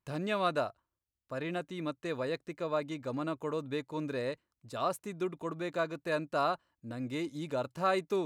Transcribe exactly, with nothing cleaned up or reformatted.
ಧನ್ಯವಾದ! ಪರಿಣತಿ ಮತ್ತೆ ವೈಯಕ್ತಿಕವಾಗಿ ಗಮನ ಕೊಡೋದ್ ಬೇಕೂಂದ್ರೆ ಜಾಸ್ತಿ ದುಡ್ಡ್ ಕೊಡ್ಬೇಕಾಗತ್ತೆ ಅಂತ ನಂಗೆ ಈಗ್ ಅರ್ಥ ಆಯ್ತು.